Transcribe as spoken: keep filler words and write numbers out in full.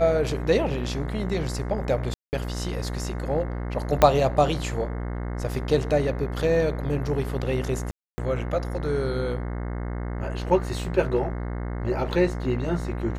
Euh, D'ailleurs, j'ai aucune idée, je sais pas en termes de superficie, est-ce que c'est grand? Genre comparé à Paris, tu vois. Ça fait quelle taille à peu près? Combien de jours il faudrait y rester? Tu vois, j'ai pas trop de... Ouais, je crois que c'est super grand. Mais après, ce qui est bien, c'est que tu